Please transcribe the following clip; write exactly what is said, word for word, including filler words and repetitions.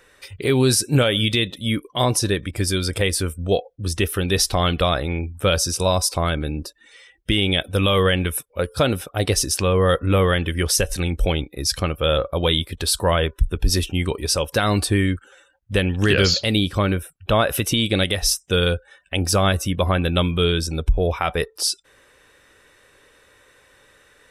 It was, no, you did, you answered it because it was a case of what was different this time dieting versus last time, and being at the lower end of uh, kind of, I guess it's lower lower end of your settling point is kind of a, a way you could describe the position you got yourself down to, then rid yes. of any kind of diet fatigue and I guess the anxiety behind the numbers and the poor habits.